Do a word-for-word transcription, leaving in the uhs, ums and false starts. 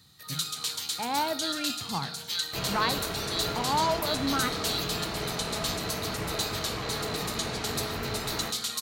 Every part, right? All of my